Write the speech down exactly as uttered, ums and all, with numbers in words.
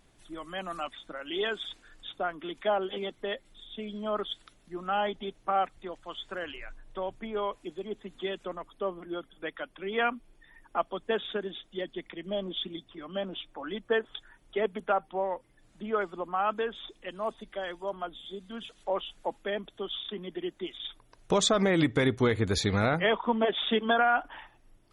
Ιωμένων Αυστραλίας. Στα αγγλικά λέγεται Seniors United Party of Australia, το οποίο ιδρύθηκε τον Οκτώβριο του δύο χιλιάδες δεκατρία από τέσσερις διακεκριμένους ηλικιωμένους πολίτες και έπειτα από δύο εβδομάδες ενώθηκα εγώ μαζί τους ως ο πέμπτος συνιδρυτής. Πόσα μέλη περίπου έχετε σήμερα? Έχουμε σήμερα